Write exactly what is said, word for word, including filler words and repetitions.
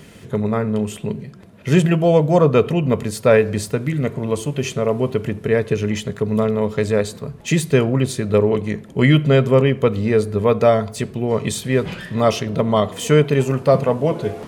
коммунальные услуги. Жизнь любого города трудно представить без стабильно круглосуточной работы предприятия жилищно-коммунального хозяйства. Чистые улицы и дороги, уютные дворы, подъезды, вода, тепло и свет в наших домах – все это результат работы